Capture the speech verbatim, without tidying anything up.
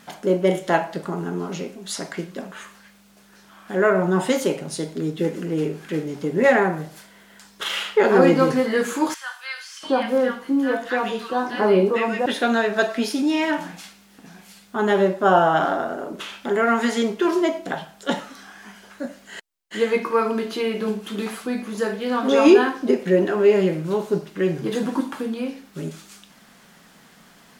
les belles tartes qu'on a mangées comme ça, cuites dans le four. Alors on en faisait quand les, les prunes étaient mûres. Hein, ah oui, donc le, le four servait aussi à faire des tartes. Ah oui, oui, parce qu'on n'avait pas de cuisinière. On n'avait pas... Alors on faisait une tournée de tartes. Il y avait quoi? Vous mettiez donc tous les fruits que vous aviez dans le oui, jardin? Oui, des prunes. Oui, il y avait beaucoup de prunes. Il y avait beaucoup de pruniers? Oui.